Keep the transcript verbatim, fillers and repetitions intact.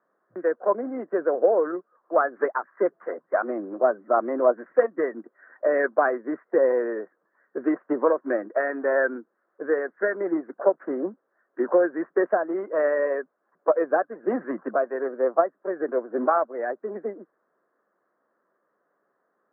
The community as a whole was uh, affected. I mean, was I mean was saddened uh, by this uh, this development, and um, the family is coping because, especially uh, that visit by the, the Vice President of Zimbabwe, I think the